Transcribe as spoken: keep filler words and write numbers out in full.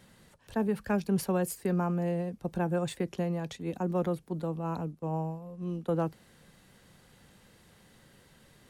Prawie w każdym sołectwie mamy poprawę oświetlenia, czyli albo rozbudowa, albo dodatek.